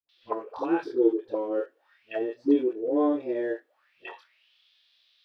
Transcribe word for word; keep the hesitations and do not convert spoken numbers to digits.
or classical guitar, and it's a dude with long hair.